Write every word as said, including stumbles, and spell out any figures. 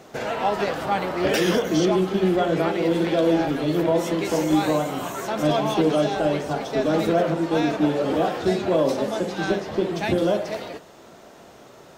Hold it in front of you. Leading King runners aren't going to go easy. Daniel Bolton from New Brighton, making sure they stay in touch. So those are eight hundred metres here, about two twelve, sixty-six seconds per lap.